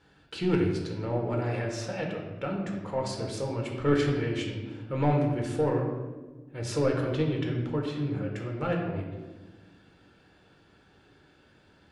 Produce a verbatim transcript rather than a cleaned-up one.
Curious to know what I had said or done to cause her so much perturbation a moment before, and so I continued to importune her to enlighten me.